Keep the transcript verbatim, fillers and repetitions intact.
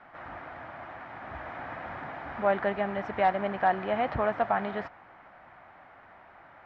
Boil करके हमने इसे प्याले में निकाल लिया है। थोड़ा सा पानी जो